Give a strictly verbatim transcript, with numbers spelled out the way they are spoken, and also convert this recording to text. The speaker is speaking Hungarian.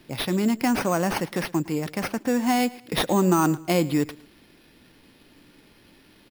eseményeken, szóval lesz egy központi érkeztetőhely, és onnan együtt